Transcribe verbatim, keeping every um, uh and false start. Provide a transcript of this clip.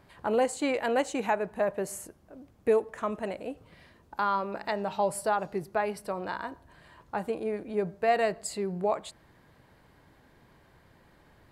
Unless you, unless you have a purpose-built company um, and the whole startup is based on that, I think you, you're better to watch